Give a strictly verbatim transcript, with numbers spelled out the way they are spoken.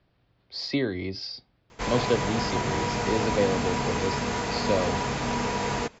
series, most of the series, is available for listening. So